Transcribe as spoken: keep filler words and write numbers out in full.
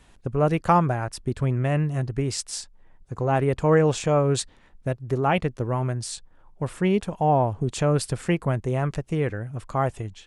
the bloody combats between men and beasts, the gladiatorial shows that delighted the Romans, were free to all who chose to frequent the amphitheatre of Carthage.